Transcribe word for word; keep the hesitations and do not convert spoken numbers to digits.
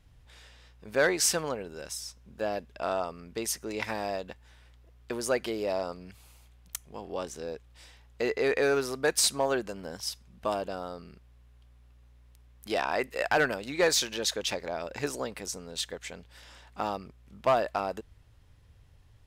very similar to this, that um, basically had, it was like a, um, what was it? It, it? It was a bit smaller than this, but um, yeah, I, I don't know. You guys should just go check it out. His link is in the description. Um, but uh, the